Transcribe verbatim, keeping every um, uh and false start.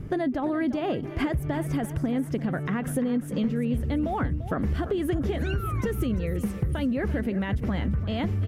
than a dollar a day. Pets Best has plans to cover accidents, injuries, and more, from puppies and kittens to seniors. Find your perfect match plan and